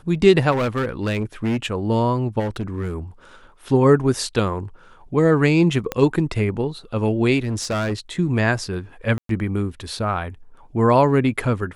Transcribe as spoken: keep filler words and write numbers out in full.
We did, however, at length reach a long vaulted room, floored with stone, where a range of oaken tables, of a weight and size too massive ever to be moved aside, were already covered